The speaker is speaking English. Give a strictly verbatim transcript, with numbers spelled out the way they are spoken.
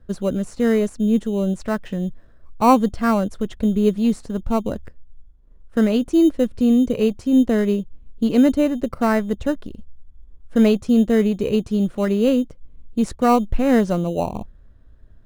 was what mysterious mutual instruction, all the talents which can be of use to the public. From eighteen fifteen to eighteen thirty he imitated the cry of the turkey. From eighteen thirty to eighteen forty-eight he scrawled pears on the wall.